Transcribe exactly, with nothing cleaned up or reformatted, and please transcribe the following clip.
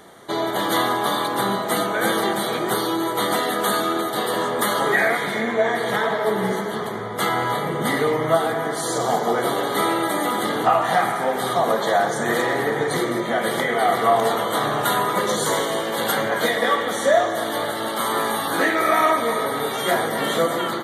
I'll have to apologize if the tune kind of came out wrong. But you see, I can't help myself. Leave it alone. It's got me trouble.